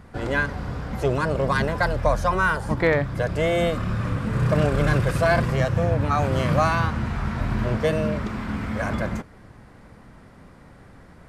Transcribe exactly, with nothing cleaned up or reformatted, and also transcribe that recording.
Ini cuman rumah ini kan kosong, Mas. Oke. Okay. Jadi kemungkinan besar dia tuh mau nyewa, mungkin nggak ada.